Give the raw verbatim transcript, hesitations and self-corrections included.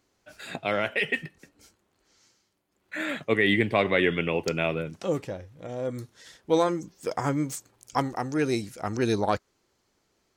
All right. Okay, you can talk about your Minolta now then. Okay. Um, well, I'm, I'm, I'm, I'm really, I'm really liking